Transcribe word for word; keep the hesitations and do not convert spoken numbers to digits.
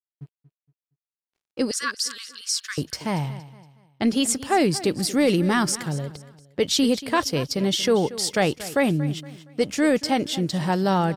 It was absolutely straight hair, and he supposed it was really mouse-coloured, but she had cut it in a short, straight fringe that drew attention to her large,